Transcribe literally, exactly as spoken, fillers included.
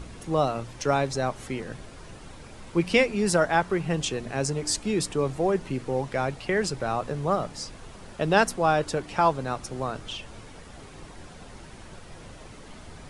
love drives out fear. We can't use our apprehension as an excuse to avoid people God cares about and loves. And that's why I took Calvin out to lunch.